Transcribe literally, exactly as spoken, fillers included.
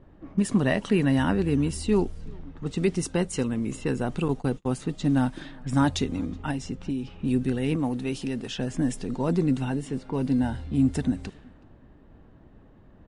Mi smo rekli i najavili emisiju, to će biti specijalna emisija zapravo koja je posvećena značajnim I C T jubilejima u dve hiljade šesnaestoj godini, dvadeset godina internetu.